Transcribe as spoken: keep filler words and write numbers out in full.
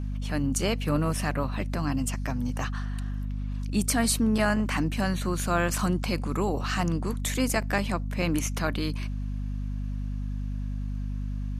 현재 변호사로 활동하는 작가입니다. 이천십 년 단편소설 선택으로 한국 추리작가협회 미스터리